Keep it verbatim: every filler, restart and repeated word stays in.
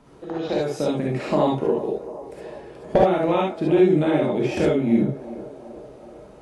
Has something comparable. What I'd like to do now is show you